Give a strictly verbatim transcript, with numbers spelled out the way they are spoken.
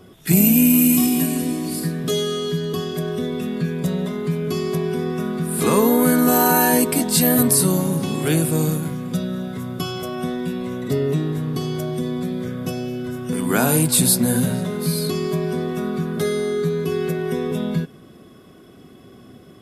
Peace flowing like a gentle river, righteousness